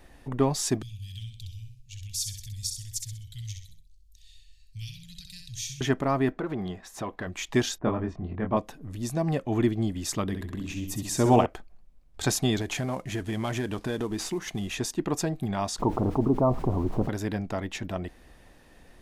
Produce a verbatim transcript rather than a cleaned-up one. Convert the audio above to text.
Kdo si byl vědom toho, že byl svědkem historického okamžiku. Málo kdo také tušil, že právě první z celkem čtyř televizních debat významně ovlivní výsledek blížících se voleb. Přesněji řečeno, že vymaže do té doby slušný šestiprocentní náskok republikánského viceprezidenta Richarda Nixona.